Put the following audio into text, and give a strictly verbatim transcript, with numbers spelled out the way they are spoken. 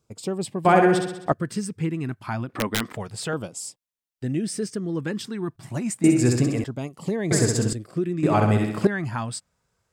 Service providers are participating in a pilot program for the service. The new system will eventually replace the existing interbank clearing systems, including the automated clearinghouse